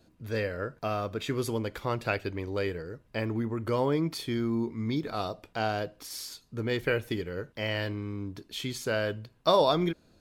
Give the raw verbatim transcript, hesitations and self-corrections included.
there, uh, but she was the one that contacted me later. And we were going to meet up at the Mayfair Theater. And she said, oh, I'm going to